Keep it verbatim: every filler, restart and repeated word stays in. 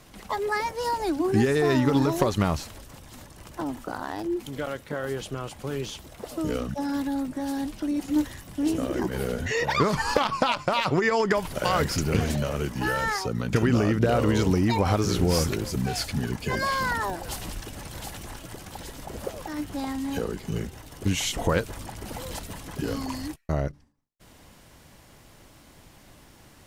Am I the only one? Yeah, yeah, yeah, you gotta live for us, Mouse. Oh God. You gotta carry us, Mouse, please. Oh yeah. God, oh God, please no, please no. no. I made a... we all got fucked. I accidentally nodded yes. I meant Can we leave now? No. Do we just leave? Well, how does this work? There's a miscommunication. No. God damn it. Yeah, we can leave. We just quit? Yeah. Alright.